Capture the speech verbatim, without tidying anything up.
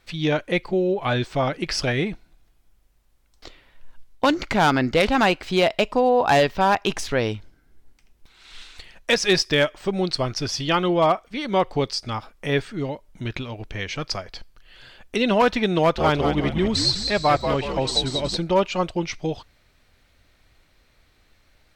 vier Echo Alpha X-Ray und Carmen Delta Mike vier Echo Alpha X-Ray. Es ist der fünfundzwanzigste Januar, wie immer kurz nach elf Uhr mitteleuropäischer Zeit. In den heutigen Nordrhein-Ruhrgebiet News erwarten euch Auszüge aus dem Deutschlandrundspruch,